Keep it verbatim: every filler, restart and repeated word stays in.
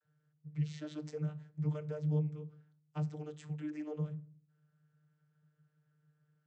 বিশ্বাস হচ্ছে না, দোকানটা আজ বন্ধ। আজ তো কোনো ছুটির দিনও নয়।